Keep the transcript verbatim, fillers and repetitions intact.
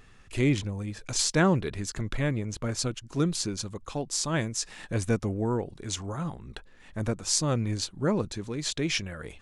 occasionally astounded his companions by such glimpses of occult science as that the world is round and that the sun is relatively stationary.